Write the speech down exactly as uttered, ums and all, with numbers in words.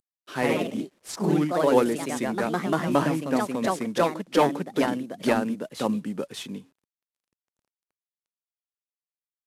ꯍꯥꯏꯔꯒꯗꯤ ꯁ꯭ꯀꯨꯜ ꯀꯣꯂꯦꯖꯁꯤꯡꯗ ꯃꯍꯩ ꯇꯝꯐꯝꯁꯤꯡꯗ ꯆꯥꯎꯈꯠꯄꯒꯤ ꯒ꯭ꯌꯥꯟ ꯇꯝꯕꯤꯕ ꯑꯁꯤꯅꯤ꯫